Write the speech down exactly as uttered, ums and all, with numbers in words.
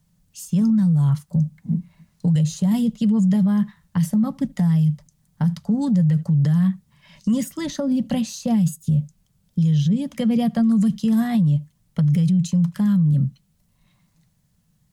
Сел на лавку. Угощает его вдова, а сама пытает: откуда да куда, не слышал ли про счастье? Лежит, говорят, оно в океане под горючим камнем.